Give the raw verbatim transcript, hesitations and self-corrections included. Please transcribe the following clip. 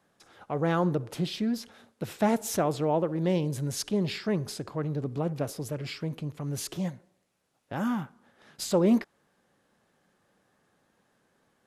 Around the tissues, the fat cells are all that remains, and the skin shrinks according to the blood vessels that are shrinking from the skin. Ah, so ink.